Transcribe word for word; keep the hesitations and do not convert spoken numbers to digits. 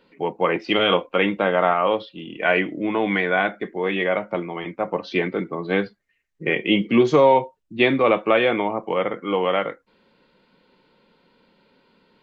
por, por encima de los treinta grados y hay una humedad que puede llegar hasta el noventa por ciento. Entonces, eh, incluso yendo a la playa no vas a poder lograr